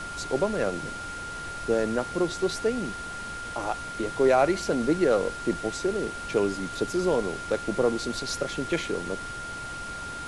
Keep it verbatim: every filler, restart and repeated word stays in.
s Aubameyangem. To je naprosto stejný. A jako já, když jsem viděl ty posily Chelsea před sezónou, tak opravdu jsem se strašně těšil na